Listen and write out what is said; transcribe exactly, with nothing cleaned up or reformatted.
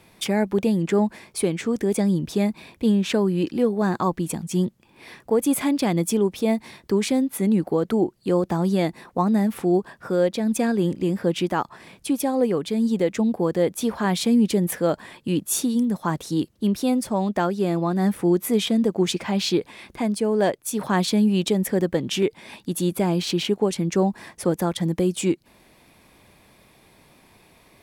十二部电影中选出得奖影片，并授予六万澳币奖金。国际参展的纪录片《独生子女国度》由导演王南福和张嘉玲联合执导，聚焦了有争议的中国的计划生育政策与弃婴的话题。影片从导演王南福自身的故事开始，探究了计划生育政策的本质，以及在实施过程中所造成的悲剧。